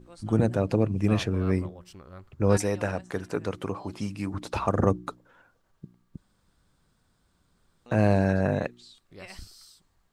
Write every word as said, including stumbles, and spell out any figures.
الجونة تعتبر مدينة اه ما شبابية، ما watching it then. اللي هو زي دهب كده، تقدر تروح وتيجي وتتحرك. آه. Yes.